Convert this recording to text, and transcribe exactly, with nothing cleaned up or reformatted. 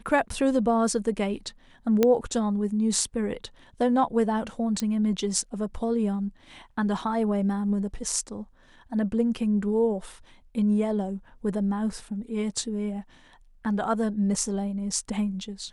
crept through the bars of the gate, and walked on with new spirit, though not without haunting images of Apollyon, and a highwayman with a pistol, and a blinking dwarf in yellow with a mouth from ear to ear, and other miscellaneous dangers.